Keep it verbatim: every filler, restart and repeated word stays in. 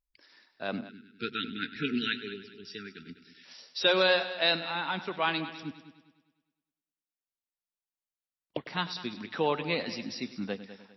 Um, but that might be unlikely. We'll, we'll see how we go. So uh, um, I, I'm Phil Brining from podcast, we're recording it, as you can see from the